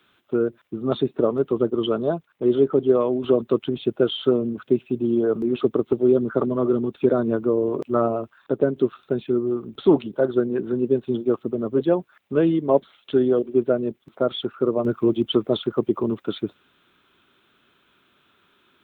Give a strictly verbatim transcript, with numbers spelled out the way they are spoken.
z naszej strony to zagrożenie. Jeżeli chodzi o urząd, to oczywiście też w tej chwili już opracowujemy harmonogram otwierania go dla petentów w sensie obsługi, tak, że nie, że nie więcej niż dwie osoby na wydział. No i M O P S, czyli odwiedzanie starszych, schorowanych ludzi przez naszych opiekunów też jest